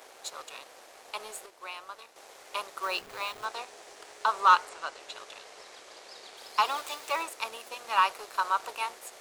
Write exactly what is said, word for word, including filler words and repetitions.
children and is the grandmother and great-grandmother of lots of other children. I don't think there is anything that I could come up against